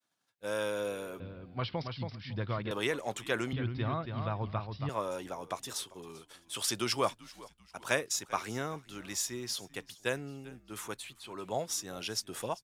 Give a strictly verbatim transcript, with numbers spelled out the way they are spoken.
Euh, euh, moi je pense, moi, je, pense que je suis d'accord avec Gabriel. En tout cas, le milieu de terrain, il va repartir, euh, il va repartir sur, euh, sur ces deux joueurs. Après, c'est pas rien de laisser son capitaine deux fois de suite sur le banc. C'est un geste fort.